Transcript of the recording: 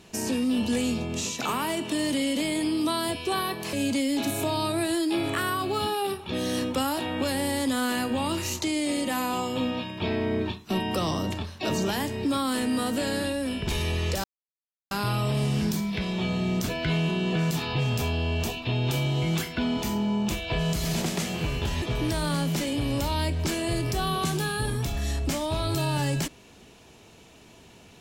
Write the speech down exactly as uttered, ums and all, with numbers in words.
Some bleach, I put it in my black, hated for an hour, but when I washed it out, oh God, I've let my mother down. Nothing like Madonna, more like